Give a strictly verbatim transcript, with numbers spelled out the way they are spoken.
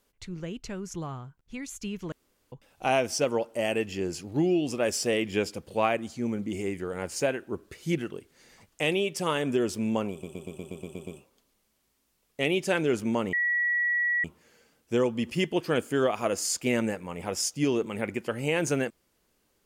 to Lehto's Law. Here's Steve Lehto. I have several adages, rules that I say just apply to human behavior, and I've said it repeatedly. Anytime there's money, anytime there's money, there will be people trying to figure out how to scam that money, how to steal that money, how to get their hands on that